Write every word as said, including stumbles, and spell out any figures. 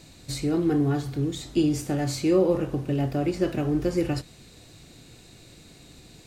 amb manuals d'ús i instal·lació o recopilatoris de preguntes i respostes.